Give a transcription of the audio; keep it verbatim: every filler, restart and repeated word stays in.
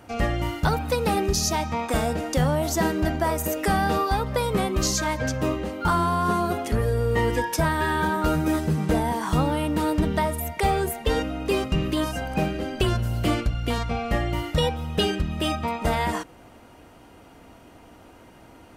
Open and shut, the doors on the bus go open and shut all through the town. The horn on the bus goes beep, beep, beep, beep, beep, beep, beep, beep, beep. The